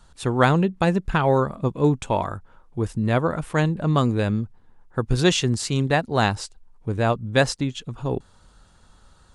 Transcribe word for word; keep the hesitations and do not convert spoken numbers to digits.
Surrounded by the power of O-Tar, with never a friend among them, her position seemed at last without vestige of hope.